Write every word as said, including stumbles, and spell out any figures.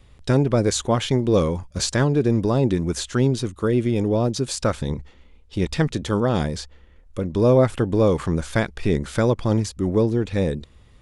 Stunned by the squashing blow, astounded and blinded with streams of gravy and wads of stuffing, he attempted to rise, but blow after blow from the fat pig fell upon his bewildered head.